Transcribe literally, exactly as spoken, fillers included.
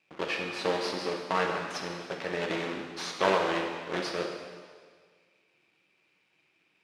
publishing sources of financing for Canadian scholarly research.